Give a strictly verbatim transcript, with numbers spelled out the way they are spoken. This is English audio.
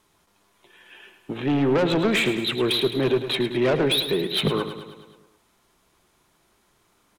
The resolutions were submitted to the other states for